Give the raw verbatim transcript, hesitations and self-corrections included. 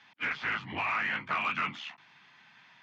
This is my intelligence.